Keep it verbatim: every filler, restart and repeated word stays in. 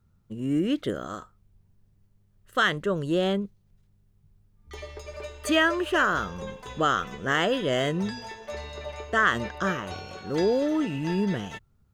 愚者。范仲淹。江上往来人，但爱鲈鱼美。